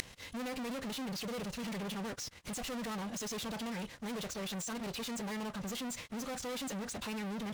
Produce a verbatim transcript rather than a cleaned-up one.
New American Radio Commission and distributed over three hundred original works. Conceptual new drama, associational documentary, language explorations, sonic meditations, environmental compositions, musical explorations, and works that pioneer new dimensions.